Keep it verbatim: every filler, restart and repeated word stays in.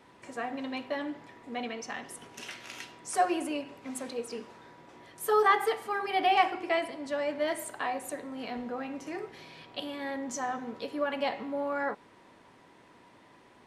because I'm gonna make them many, many times. So easy and so tasty. So that's it for me today. I hope you guys enjoy this. I certainly am going to. And um, if you want to get more